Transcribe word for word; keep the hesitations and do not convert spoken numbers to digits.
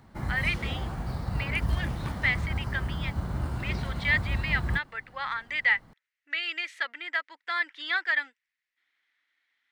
अरे नहीं, मेरे कोल हुण पैसे दी कमी है। मैं सोचेआ जे मैं अपना बटुआ आंदे दा ऐ, मैं इनें सभनें दा भुगतान कि'यां करङ?